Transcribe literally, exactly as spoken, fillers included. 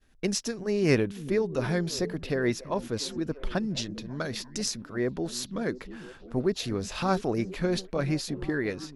Instantly it had filled the Home Secretary's office with a pungent and most disagreeable smoke, for which he was heartily cursed by his superiors.